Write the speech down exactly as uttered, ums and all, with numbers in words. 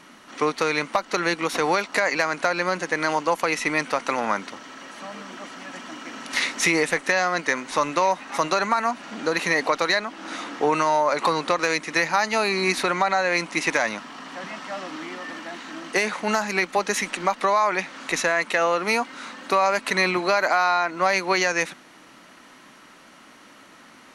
Producto del impacto el vehículo se vuelca y lamentablemente tenemos dos fallecimientos hasta el momento. ¿Son dos señores extranjeros? Sí, efectivamente, son dos, son dos hermanos de origen ecuatoriano, uno el conductor de veintitrés años y su hermana de veintisiete años. ¿Se habrían quedado dormidos? Es una de las hipótesis más probables que se hayan quedado dormidos, toda vez que en el lugar ah, no hay huellas de